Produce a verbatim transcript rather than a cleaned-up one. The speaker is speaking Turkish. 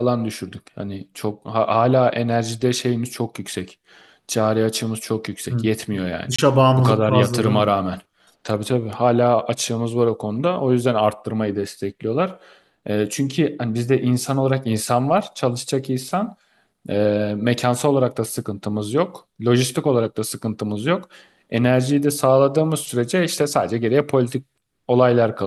falan düşürdük. Hani çok ha- hala enerjide şeyimiz çok yüksek. Cari açığımız çok yüksek. Hı. Yetmiyor yani. Dışa Bu bağımlılık kadar fazla değil yatırıma mi? rağmen. Tabii tabii hala açığımız var o konuda. O yüzden arttırmayı destekliyorlar. Ee, çünkü hani bizde insan olarak insan var. Çalışacak insan. Ee, mekansal olarak da sıkıntımız yok. Lojistik olarak da sıkıntımız yok. Enerjiyi de sağladığımız sürece işte sadece geriye politik olaylar kalıyor.